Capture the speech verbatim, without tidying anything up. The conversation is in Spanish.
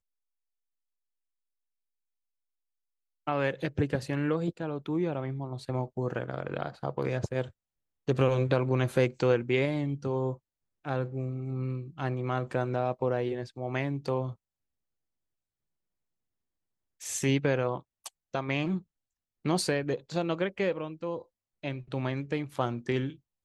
A ver, explicación lógica a lo tuyo, ahora mismo no se me ocurre, la verdad. O sea, podría ser de pronto algún efecto del viento, algún animal que andaba por ahí en ese momento. Sí, pero también, no sé, de- o sea, ¿no crees que de pronto en tu mente infantil